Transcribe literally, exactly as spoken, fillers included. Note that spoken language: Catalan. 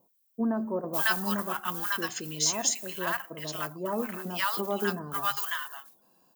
Una corba amb una definició similar és la corba radial d'una corba donada.